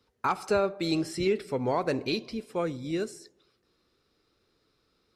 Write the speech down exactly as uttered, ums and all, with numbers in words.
After being sealed for more than eighty-four years,